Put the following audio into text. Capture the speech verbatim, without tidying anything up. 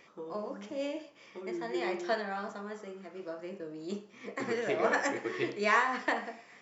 oh okay then suddenly I turn around someone saying happy birthday to me I'm just like what ya